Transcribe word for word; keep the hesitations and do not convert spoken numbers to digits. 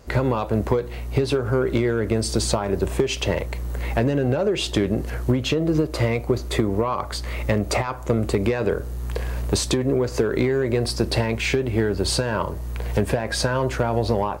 come up and put his or her ear against the side of the fish tank. And then another student reach into the tank with two rocks and tap them together. The student with their ear against the tank should hear the sound. In fact, sound travels a lot